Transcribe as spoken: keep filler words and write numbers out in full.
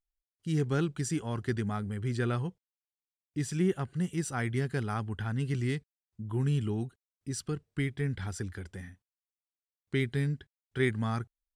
कि यह बल्ब किसी और के दिमाग में भी जला हो। इसलिए अपने इस आइडिया का लाभ उठाने के लिए गुणी लोग इस पर पेटेंट हासिल करते हैं। Patent, trademark